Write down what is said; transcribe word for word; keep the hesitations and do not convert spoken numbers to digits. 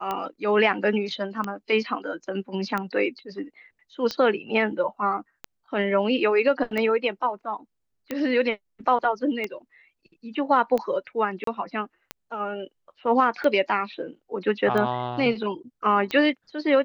呃有两个女生，她们非常的针锋相对，就是宿舍里面的话很容易有一个可能有一点暴躁，就是有点暴躁症那种，一一句话不合突然就好像嗯、呃、说话特别大声，我就觉得那种啊、呃、就是就是有